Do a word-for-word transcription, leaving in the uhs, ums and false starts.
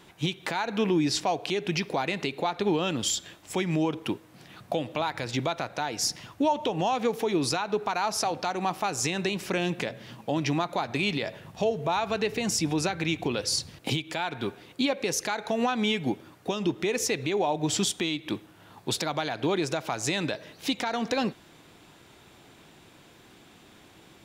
Ricardo Luiz Falqueto, de quarenta e quatro anos, foi morto. Com placas de Batatais, o automóvel foi usado para assaltar uma fazenda em Franca, onde uma quadrilha roubava defensivos agrícolas. Ricardo ia pescar com um amigo quando percebeu algo suspeito. Os trabalhadores da fazenda ficaram tranquilos.